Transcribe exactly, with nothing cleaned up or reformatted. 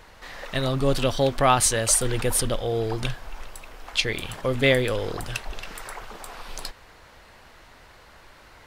And it'll go through the whole process till it gets to the old tree, or very old.